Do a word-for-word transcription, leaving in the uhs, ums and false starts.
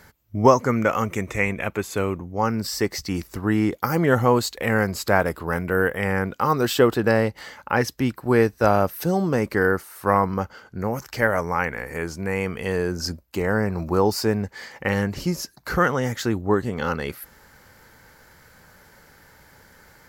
Welcome to Uncontained episode one sixty-three. I'm your host, Aaron Static Render, and on the show today, I speak with a filmmaker from North Carolina. His name is Garin Wilson, and he's currently actually working on a